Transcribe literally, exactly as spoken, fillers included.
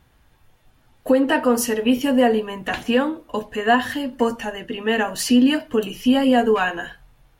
Cuenta con servicios de alimentación, hospedaje, posta de primeros auxilios, policía y aduanas.